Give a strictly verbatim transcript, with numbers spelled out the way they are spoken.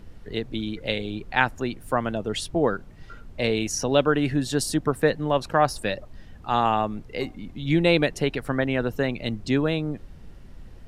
it be a athlete from another sport, a celebrity who's just super fit and loves CrossFit. Um, it, you name it, take it from any other thing, and doing